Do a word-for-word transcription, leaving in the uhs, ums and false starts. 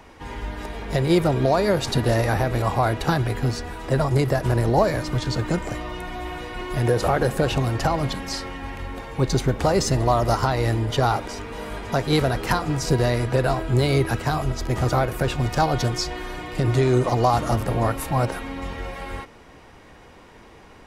And even lawyers today are having a hard time because they don't need that many lawyers, which is a good thing. And there's artificial intelligence, which is replacing a lot of the high-end jobs. Like even accountants today, they don't need accountants because artificial intelligence can do a lot of the work for them.